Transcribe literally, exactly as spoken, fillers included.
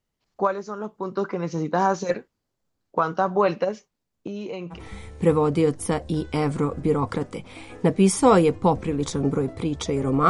cuáles son los puntos que necesitas hacer, cuántas vueltas i en qué. Prevodioca i evrobirokrate. Napisao je popriličan broj priča i romana.